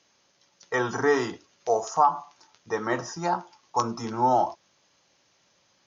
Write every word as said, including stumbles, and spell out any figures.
El rey Offa de Mercia continuó